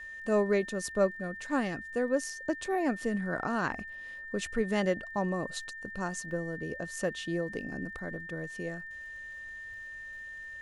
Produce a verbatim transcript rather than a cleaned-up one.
Though Rachel spoke no triumph, there was a triumph in her eye, which prevented almost the possibility of such yielding on the part of Dorothea.